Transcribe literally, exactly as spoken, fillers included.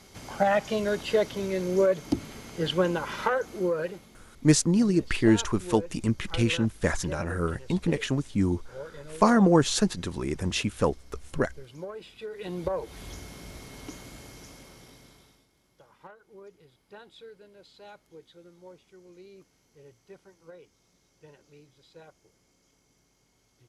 Cracking or checking in wood is when the heartwood... Miss Neely appears to have felt the imputation fastened on her in connection with you far more sensitively than she felt the threat. There's moisture in both. The heartwood is denser than the sapwood, so the moisture will leave at a different rate than it leaves the sapwood.